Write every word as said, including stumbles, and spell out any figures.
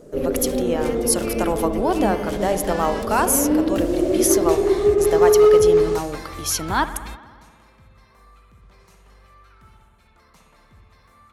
В октябре сорок второго года, когда издала указ, который предписывал сдавать в Академию наук и Сенат